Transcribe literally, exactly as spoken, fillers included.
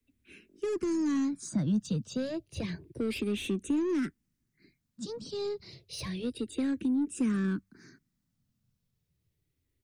又到了小鱼姐姐讲故事的时间啦！今天小鱼姐姐要给你讲